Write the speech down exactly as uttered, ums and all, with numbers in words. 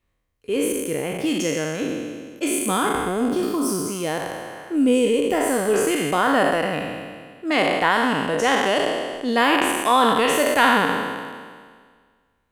اس کرایے کی جگہ میں اسمارٹ ہوم کی خصوصیات میرے تصور سے بالاتر ہیں۔ میں تالی بجا کر لائٹس آن کر سکتا ہوں۔